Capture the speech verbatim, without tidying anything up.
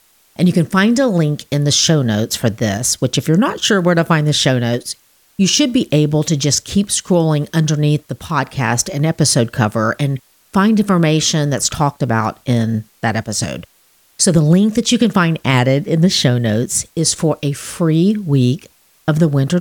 And you can find a link in the show notes for this, which if you're not sure where to find the show notes, you should be able to just keep scrolling underneath the podcast and episode cover and find information that's talked about in that episode. So the link that you can find added in the show notes is for a free week of the Winter